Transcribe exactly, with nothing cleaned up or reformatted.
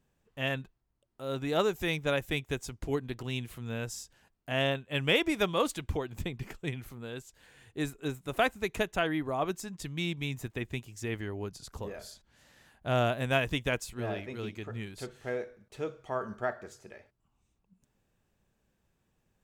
And uh, the other thing that I think that's important to glean from this, and and maybe the most important thing to glean from this, is, is the fact that they cut Tyree Robinson, to me, means that they think Xavier Woods is close. Yeah. Uh, and that, I think that's really, yeah, think really good pr- news. Took, took part in practice today.